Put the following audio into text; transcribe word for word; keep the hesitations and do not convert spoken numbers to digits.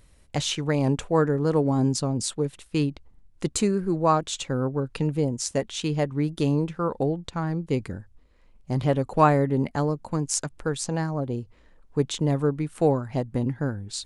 as she ran toward her little ones on swift feet. The two who watched her were convinced that she had regained her old-time vigor and had acquired an eloquence of personality which never before had been hers.